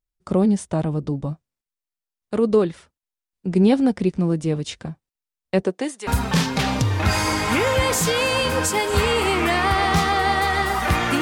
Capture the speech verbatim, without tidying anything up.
кроне старого дуба. Рудольф! Гневно крикнула девочка. Это ты сделал?